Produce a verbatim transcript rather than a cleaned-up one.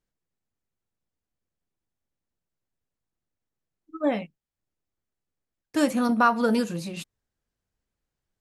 对对，《天龙八部》的那个主题曲是